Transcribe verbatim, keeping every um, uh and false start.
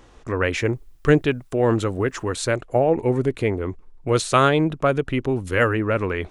declaration, printed forms of which were sent all over the kingdom, was signed by the people very readily.